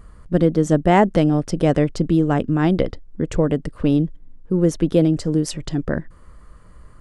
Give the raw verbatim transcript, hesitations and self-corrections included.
"But it is a bad thing altogether to be light-minded," retorted the queen, who was beginning to lose her temper.